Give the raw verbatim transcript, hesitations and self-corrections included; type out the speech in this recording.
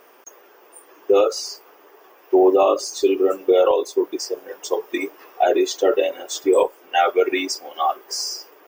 Thus, Toda's children were also descendants of the Arista dynasty of Navarrese monarchs.